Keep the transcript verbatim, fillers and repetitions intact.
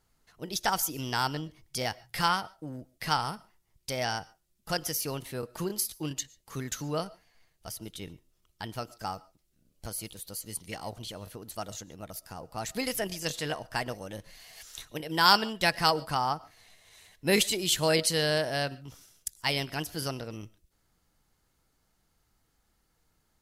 Und ich darf Sie im Namen der K U K, der Konzession für Kunst und Kultur, was mit dem Anfangs gar passiert ist, das wissen wir auch nicht, aber für uns war das schon immer das K U K, spielt jetzt an dieser Stelle auch keine Rolle. Und im Namen der K U K möchte ich heute ähm, einen ganz besonderen